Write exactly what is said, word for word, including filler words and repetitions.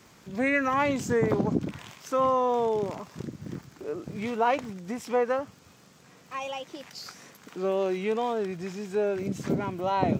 Very nice. So, you like this weather? I like it. So, you know, this is an Instagram live.